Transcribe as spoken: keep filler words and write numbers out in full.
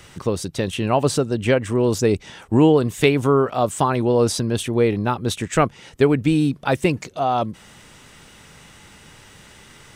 close attention. And all of a sudden the judge rules, they rule in favor of Fani Willis and Mister Wade and not Mister Trump. There would be, I think, um,